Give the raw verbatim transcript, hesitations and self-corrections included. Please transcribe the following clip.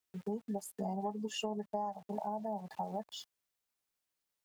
البيت، بس يعني برضه الشغل بتاعك القعدة ومتحركش.